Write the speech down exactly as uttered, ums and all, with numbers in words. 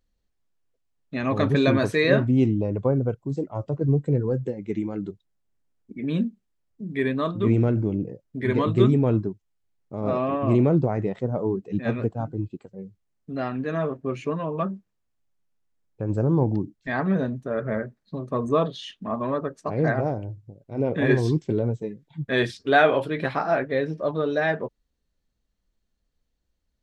يعني هو هو كان في بص، من برشلونة اللمسية. بيه ل- لبايرن ليفركوزن، اعتقد ممكن الواد ده جريمالدو. مين؟ جرينالدو. جريمالدو ال- ج- جريمالدو. جريمالدو. اه اه. جريمالدو عادي، اخرها اوت، الباك يعني بتاع بنفيكا فاهم. ده عندنا في برشلونة والله. كان زمان موجود. يا عم ده انت ما تهزرش، معلوماتك صح يا عيب عم. بقى، انا انا ايش. مولود في اللمسيه. ايش لاعب افريقي حقق جائزة افضل لاعب